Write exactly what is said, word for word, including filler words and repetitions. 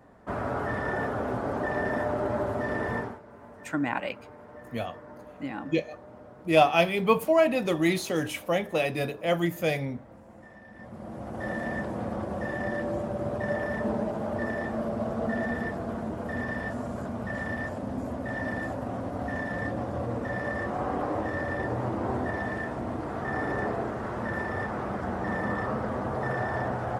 traumatic. Yeah. Yeah. Yeah. Yeah. I mean, before I did the research, frankly, I did everything.